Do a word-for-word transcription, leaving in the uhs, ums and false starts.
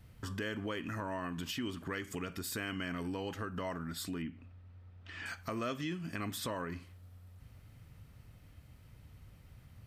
dead weight in her arms, and she was grateful that the Sandman had lulled her daughter to sleep. I love you, and I'm sorry.